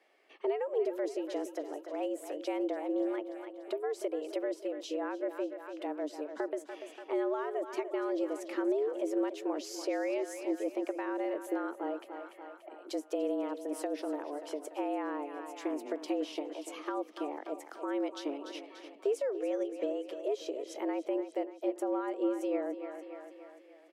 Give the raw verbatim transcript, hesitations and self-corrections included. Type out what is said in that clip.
And I don't mean diversity just of like race or gender. I mean like diversity, diversity of geography, diversity of purpose. And a lot of the technology that's coming is much more serious. If you think about it, it's not like just dating apps and social networks. It's A I, it's transportation, it's healthcare, it's climate change. These are really big issues. And I think that it's a lot easier